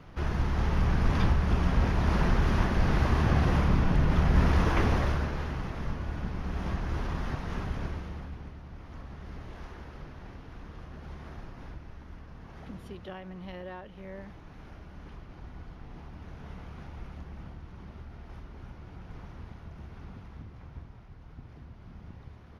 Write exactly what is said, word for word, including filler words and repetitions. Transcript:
You can see Diamond Head out here.